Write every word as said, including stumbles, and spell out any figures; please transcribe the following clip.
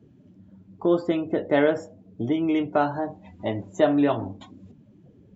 Koh Seng Kiat Terence Lim Lim Peng Han and Sam Leong